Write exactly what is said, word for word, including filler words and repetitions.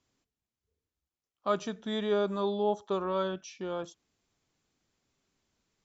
а четыре нло вторая часть